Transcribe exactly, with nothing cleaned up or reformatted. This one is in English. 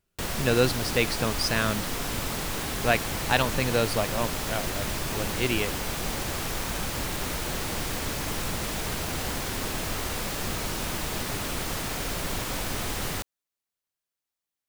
you know, those mistakes don't sound like, I don't think of those like, oh my god, what an idiot.